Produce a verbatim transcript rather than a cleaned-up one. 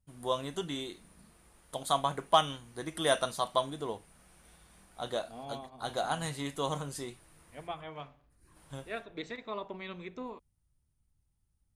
buangnya tuh di tong sampah depan, jadi kelihatan satpam gitu loh. Agak oh, ag- agak aneh sih itu orang sih. Emang emang. Ya biasanya kalau peminum gitu